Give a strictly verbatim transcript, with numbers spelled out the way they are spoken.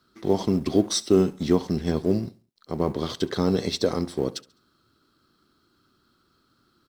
Wochen druckste Jochen herum, aber brachte keine echte Antwort.